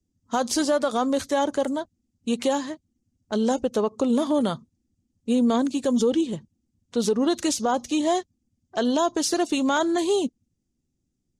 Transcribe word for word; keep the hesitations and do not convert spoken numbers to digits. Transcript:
हद से ज्यादा गम इख्तियार करना, ये क्या है? अल्लाह पे तवक्कुल न होना, ये ईमान की कमजोरी है। तो जरूरत किस बात की है? अल्लाह पे सिर्फ ईमान नहीं,